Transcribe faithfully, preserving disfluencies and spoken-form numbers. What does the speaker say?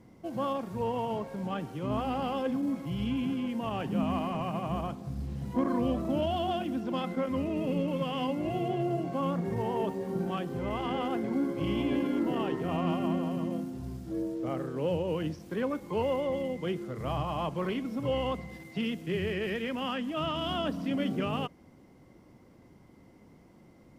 Ворот моя любимая, рукой взмахнула у ворот моя любимая. Второй стрелковый храбрый взвод, теперь моя семья.